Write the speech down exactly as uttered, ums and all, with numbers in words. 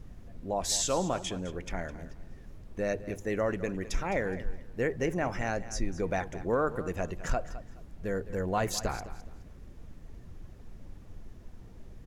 lost so much in their retirement that if they'd already been retired, they've now had to go back to work, or they've had to cut their, their lifestyle.